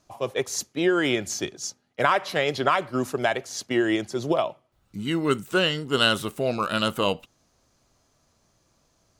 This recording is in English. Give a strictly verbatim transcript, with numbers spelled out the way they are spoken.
of experiences. And I changed and I grew from that experience as well. You would think that as a former N F L